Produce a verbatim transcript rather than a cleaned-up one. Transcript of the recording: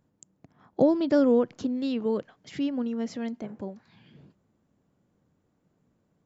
Old Middle Road Killiney Road Sri Muneeswaran Temple